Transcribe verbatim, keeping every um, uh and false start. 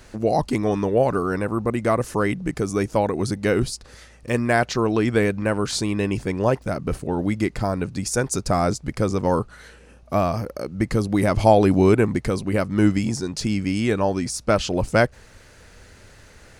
walking on the water, and everybody got afraid because they thought it was a ghost. And naturally, they had never seen anything like that before. We get kind of desensitized because of our, uh, because we have Hollywood and because we have movies and T V and all these special effects.